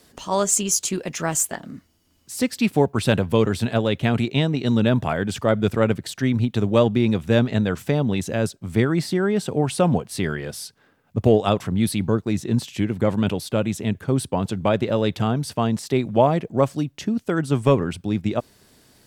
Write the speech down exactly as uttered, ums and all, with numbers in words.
policies to address them. sixty-four percent of voters in L A County and the Inland Empire describe the threat of extreme heat to the well-being of them and their families as very serious or somewhat serious. The poll out from U C Berkeley's Institute of Governmental Studies and co-sponsored by the L A Times finds statewide roughly two-thirds of voters believe the